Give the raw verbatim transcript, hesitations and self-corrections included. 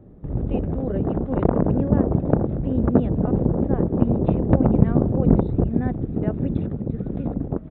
Ты дура и курица, поняла? Ты нет овца, ты ничего не находишь, и надо тебя вычеркнуть из списка.